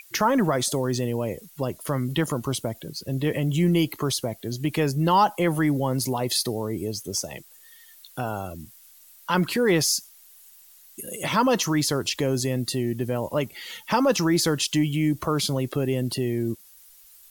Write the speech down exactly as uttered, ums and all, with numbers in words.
trying to write stories anyway, like from different perspectives and and unique perspectives, because not everyone's life story is the same. Um, I'm curious, how much research goes into develop, like how much research do you personally put into